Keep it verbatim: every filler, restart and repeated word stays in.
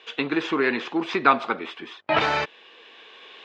ინგლისური ენის კურსი დამწყებისთვის.